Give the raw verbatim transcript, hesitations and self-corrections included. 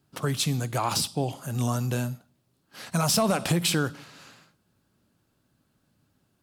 preaching the gospel in London. And I saw that picture